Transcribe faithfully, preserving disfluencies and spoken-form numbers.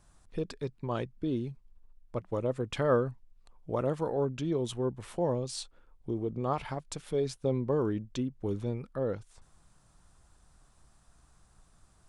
Hit it might be, but whatever terror, whatever ordeals were before us, we would not have to face them buried deep within earth.